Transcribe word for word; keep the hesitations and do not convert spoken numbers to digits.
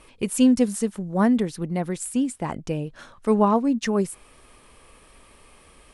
It seemed as if wonders would never cease that day, for while rejoicing